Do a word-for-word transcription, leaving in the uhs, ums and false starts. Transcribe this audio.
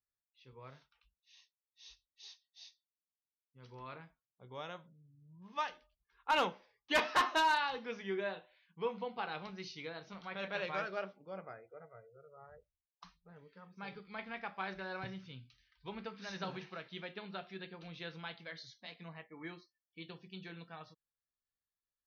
Deixa agora. E agora? Agora vai! Ah, não! Conseguiu, galera. Vamos, vamos parar, vamos desistir, galera. Peraí, peraí, agora, agora, agora vai, agora vai, agora vai. vai Mike, o Mike não é capaz, galera, mas enfim. Vamos então finalizar o vídeo por aqui. Vai ter um desafio daqui a alguns dias, Mike versus Peck no Happy Wheels. Então fiquem de olho no canal.